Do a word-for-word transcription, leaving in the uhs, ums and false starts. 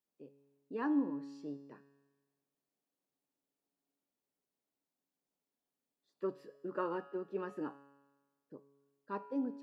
ヤグを敷いた。一つ伺っておきますが、と勝手口